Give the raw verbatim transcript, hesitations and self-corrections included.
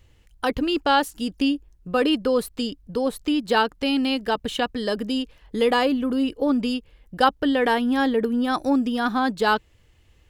अठमीं पास कीती बड़ी दोस्ती दोस्ती जागतें ने गपशप लगदी लड़ाई लड़ूई होंदी गप्प लड़ाइयां लड़ूइयां होंदियां हां जाग